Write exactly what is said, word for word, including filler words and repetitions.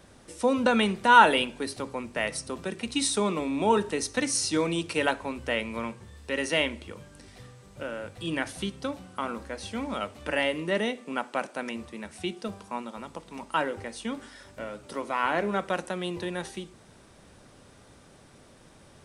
Fondamentale in questo contesto perché ci sono molte espressioni che la contengono. Per esempio, Uh, in affitto, en location, uh, prendere un appartamento in affitto, prendere un appartement à location, uh, trovare un appartamento in affitto.